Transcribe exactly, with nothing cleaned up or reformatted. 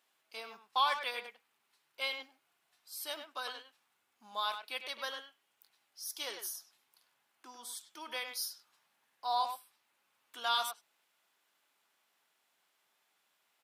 imparted in simple marketable skills to students of class